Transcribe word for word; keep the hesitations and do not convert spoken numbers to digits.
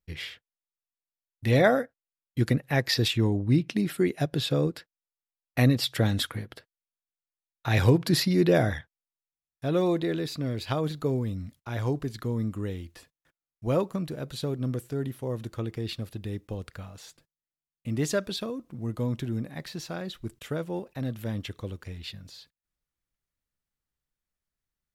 English. There, you can access your weekly free episode and its transcript. I hope to see you there. Hello, dear listeners. How's it going? I hope it's going great. Welcome to episode number thirty-four of the Collocation of the Day podcast. In this episode, we're going to do an exercise with travel and adventure collocations.